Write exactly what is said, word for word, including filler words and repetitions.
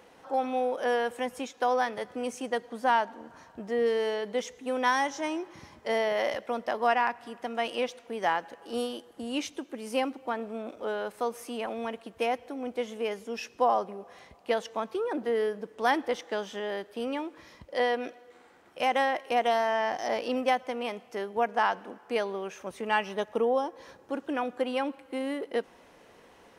Como uh, Francisco de Holanda tinha sido acusado de, de espionagem, uh, pronto, agora há aqui também este cuidado. E, e isto, por exemplo, quando uh, falecia um arquiteto, muitas vezes o espólio que eles continham, de, de plantas que eles uh, tinham, um, era, era uh, imediatamente guardado pelos funcionários da coroa, porque não queriam que... Uh,